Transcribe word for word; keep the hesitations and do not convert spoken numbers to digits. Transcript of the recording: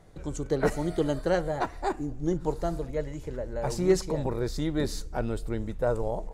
Con su telefonito en la entrada, no importando, ya le dije la, la Así audiencia. Es como recibes a nuestro invitado.